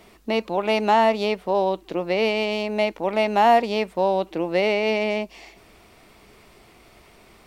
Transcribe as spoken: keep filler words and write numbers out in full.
Mais pour les mariés, faut trouver, mais pour les mariés, faut trouver.